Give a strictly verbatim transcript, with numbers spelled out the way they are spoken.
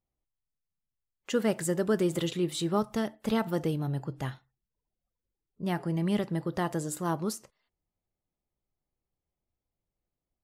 Човек, за да бъде издръжлив в живота, трябва да има мекота. Някои намират мекотата за слабост,